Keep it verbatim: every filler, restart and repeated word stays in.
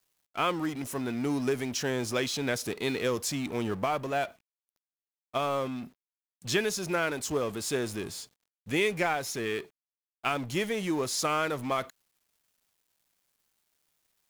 I'm reading from the New Living Translation. That's the N L T on your Bible app. Um, Genesis nine and twelve, it says this. Then God said, I'm giving you a sign of my